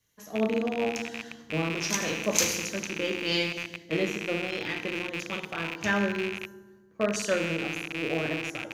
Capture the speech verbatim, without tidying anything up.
Only home, or I'm gonna try to incorporate some turkey bacon, and this is the lean active one hundred twenty-five calories per serving of school or exercise.